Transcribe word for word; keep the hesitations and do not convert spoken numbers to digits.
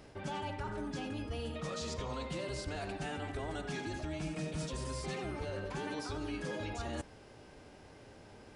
that I got from Jamie Lee. Oh, she's gonna get a smack and I'm gonna give you three. It's just a cigarette, it'll soon be only ten.